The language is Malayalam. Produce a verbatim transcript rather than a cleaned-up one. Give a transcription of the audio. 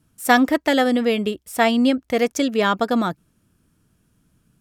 സംഘത്തലവനുവേണ്ടി സൈന്യം തെരച്ചിൽ വ്യാപകമാക്കി